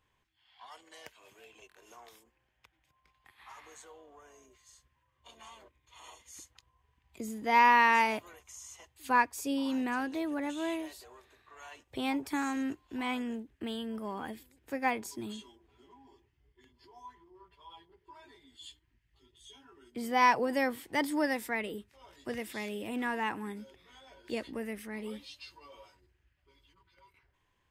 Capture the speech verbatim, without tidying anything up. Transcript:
I never really belonged. I was always an outcast. Is that Foxy Melody, whatever it is? Phantom Man Mangle. I forgot its name. Is that Wither? That's Wither Freddy. Wither Freddy. I know that one. Yep, Wither Freddy.